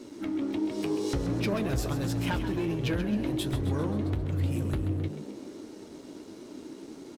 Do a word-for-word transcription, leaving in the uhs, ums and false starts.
Join us on this captivating journey into the world of healing.